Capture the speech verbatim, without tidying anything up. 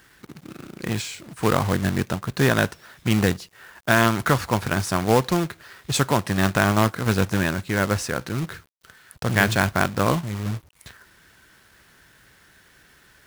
és fura, hogy nem írtam kötőjelet, mindegy. Craft konferencián voltunk, és a Continentalnak vezetőmérnökével beszéltünk, Takács Árpáddal. Igen.